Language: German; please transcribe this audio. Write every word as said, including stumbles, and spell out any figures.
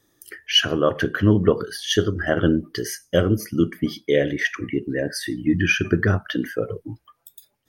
Charlotte Knobloch ist Schirmherrin des Ernst-Ludwig-Ehrlich-Studienwerks für jüdische Begabtenförderung.